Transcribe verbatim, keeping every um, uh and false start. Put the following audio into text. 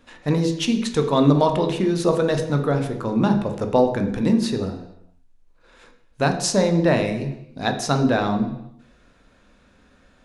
and his cheeks took on the mottled hues of an ethnographical map of the Balkan Peninsula. That same day, at sundown,